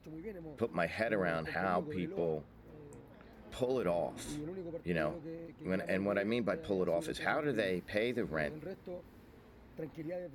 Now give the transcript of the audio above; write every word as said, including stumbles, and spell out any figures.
put my head around how people pull it off, you know. When, and what I mean by pull it off is how do they pay the rent